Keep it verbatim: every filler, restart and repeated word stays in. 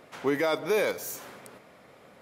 We got this.